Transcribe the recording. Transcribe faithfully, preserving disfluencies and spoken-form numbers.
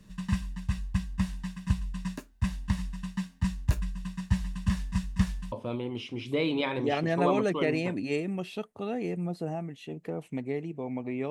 فمش مش دايم يعني مش يعني مش انا هو بقول لك مشروع يعني يا المستقبل. اما يا اما الشق ده، يا اما مثلا هعمل شركه في مجالي برمجيات